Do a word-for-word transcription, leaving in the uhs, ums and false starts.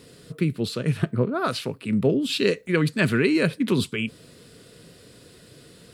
People say that, go, oh, that's fucking bullshit. You know, he's never here. He doesn't speak.